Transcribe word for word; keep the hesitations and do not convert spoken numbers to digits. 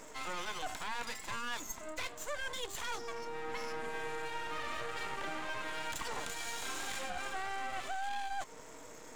For a little private time. That critter needs help!